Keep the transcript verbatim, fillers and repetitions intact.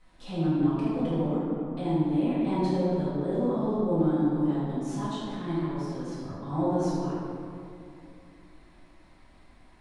came a knock at the door, and there entered the little old woman who had been such a kind hostess for all this while.